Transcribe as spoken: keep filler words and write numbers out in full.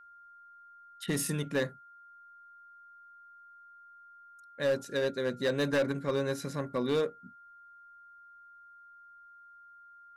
Kesinlikle. Evet, evet, evet. Ya ne derdim kalıyor ne sasam kalıyor.